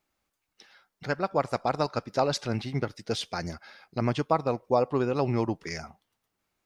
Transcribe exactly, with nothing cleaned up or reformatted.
Rep la quarta part del capital estranger invertit a Espanya, la major part del qual prové de la Unió Europea.